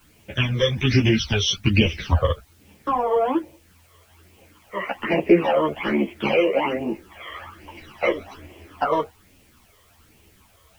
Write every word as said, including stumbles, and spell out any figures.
and then introduce this the gift for her. Oh, happy Valentine's Day, and, and oh.